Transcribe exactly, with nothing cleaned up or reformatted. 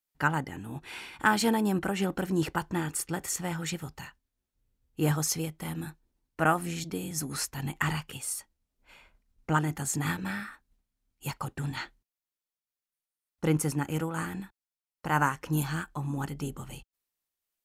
Kaladanu, a že na něm prožil prvních patnáct let svého života. Jeho světem provždy zůstane Arrakis. Planeta známá jako Duna. Princezna Irulan, pravá kniha o Muad'Dibovi.